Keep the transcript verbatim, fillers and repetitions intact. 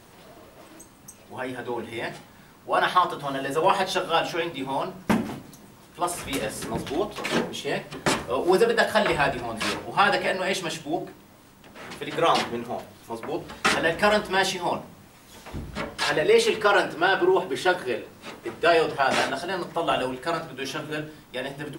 وهي هدول هيك، وانا حاطط هون اذا واحد شغال شو عندي هون؟ بلس في اس، مضبوط؟ مش هيك؟ واذا بدك خلي هذه هون زيرو، وهذا كانه ايش مشبوك؟ في الجراوند من هون، مضبوط؟ هلا الكرنت ماشي هون. هلا ليش الكرنت ما بروح بشغل الدايود هذا؟ هلا خلينا نطلع لو الكرنت بده يشغل، يعني انت